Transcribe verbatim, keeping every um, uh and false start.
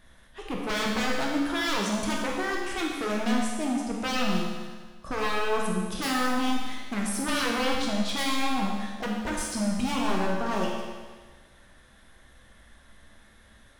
I could ride back on the cars and take a whole trunk full of nice things to Boney. Clothes and caramel and a swell rich and chain and a busting beauty of a bike.